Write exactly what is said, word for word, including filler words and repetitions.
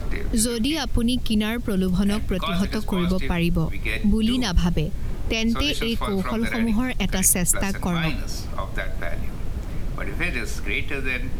যদি আপুনি কিনাৰ প্ৰলোভনক প্ৰতিহত কৰিব পাৰিব বুলি নাভাবে তেন্তে এই কৌশলসমূহৰ এটা চেষ্টা কৰক।